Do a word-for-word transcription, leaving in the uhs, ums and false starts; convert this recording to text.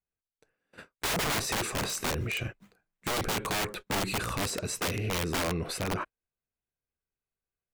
با مسیر فاستر میشن. جوی پرکارت با یکی خاص از دهه هزار و نهصد